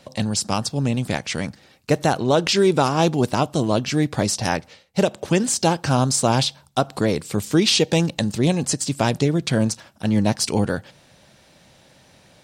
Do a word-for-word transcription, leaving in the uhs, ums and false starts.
and responsible manufacturing. Get that luxury vibe without the luxury price tag. Hit up quince.com slash upgrade for free shipping and three sixty-five day returns on your next order.